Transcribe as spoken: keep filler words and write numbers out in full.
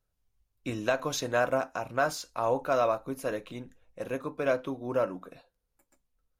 Hildako senarra arnas ahokada bakoitzarekin errekuperatu gura nuke.